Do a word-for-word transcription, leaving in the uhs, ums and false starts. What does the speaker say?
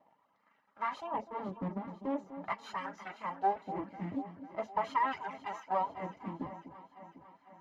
Brushing is one of the most useful actions you can do to your teeth, especially if it's well maintained.